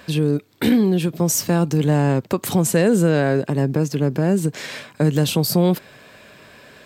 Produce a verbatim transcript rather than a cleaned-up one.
Je, je pense faire de la pop française, à la base de la base, euh, de la chanson.